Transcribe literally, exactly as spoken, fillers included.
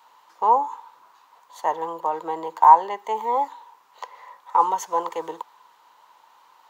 को serving bowl में निकाल लेते हैं। हमस बन के बिल्कुल